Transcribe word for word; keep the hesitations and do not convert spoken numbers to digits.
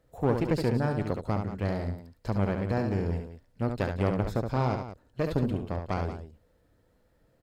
ขวดที่เผชิญหน้าอยู่กับความรุนแรงทำอะไรไม่ได้เลยนอกจากยอมรับสภาพและทนอยู่ต่อไป